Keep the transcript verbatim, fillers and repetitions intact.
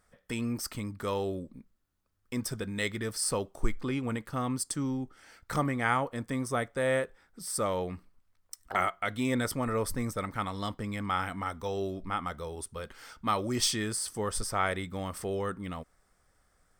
things can go into the negative so quickly when it comes to coming out and things like that. So uh, again, that's one of those things that I'm kind of lumping in my, my goal, not my goals, but my wishes for society going forward. You know,